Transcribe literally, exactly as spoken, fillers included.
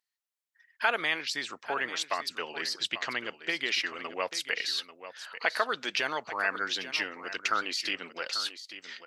How to manage these reporting manage responsibilities these reporting is becoming a big issue in the wealth space. I covered the general parameters in June with attorney Stephen Liss.